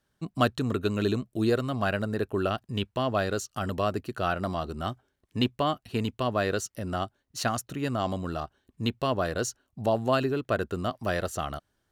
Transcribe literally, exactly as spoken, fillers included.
മറ്റ് മൃഗങ്ങളിലും ഉയർന്ന മരണനിരക്കുള്ള Nipah virus അണുബാധയ്ക്ക് കാരണമാകുന്ന നിപ്പാ ഹെനിപ്പാവൈറസ് എന്ന ശാസ്ത്രീയ നാമമുള്ള നിപ്പാ വൈറസ് വവ്വാലുകൾ പരത്തുന്ന വൈറസാണ്.